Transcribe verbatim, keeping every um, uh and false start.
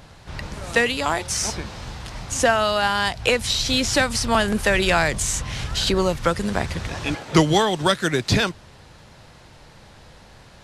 thirty yards. Okay. So uh, if she serves more than thirty yards, she will have broken the record. The world record attempt